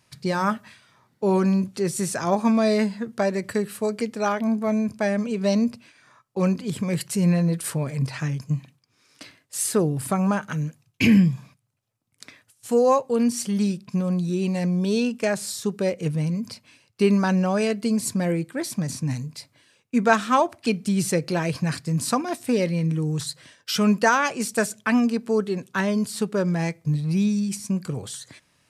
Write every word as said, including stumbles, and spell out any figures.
Ja, und es ist auch einmal bei der Kirche vorgetragen worden beim Event und ich möchte es Ihnen nicht vorenthalten. So, fangen wir an. Vor uns liegt nun jener mega super Event, den man neuerdings Merry Christmas nennt. Überhaupt geht dieser gleich nach den Sommerferien los. Schon da ist das Angebot in allen Supermärkten riesengroß.